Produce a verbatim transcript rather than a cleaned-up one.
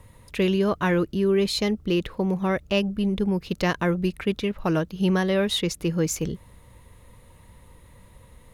অষ্ট্ৰেলীয় আৰু ইউৰেছিয়ান প্লেটসমূহৰ একবিন্দুমুখিতা আৰু বিকৃতিৰ ফলত হিমালয়ৰ সৃষ্টি হৈছিল।